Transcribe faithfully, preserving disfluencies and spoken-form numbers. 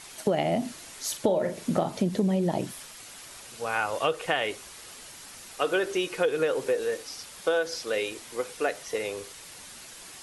where sport got into my life. Wow, okay. I'm going to decode a little bit of this. Firstly, reflecting